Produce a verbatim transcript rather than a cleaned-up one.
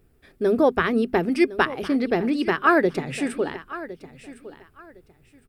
能够把你百分之百甚至百分之一百二的展示出来。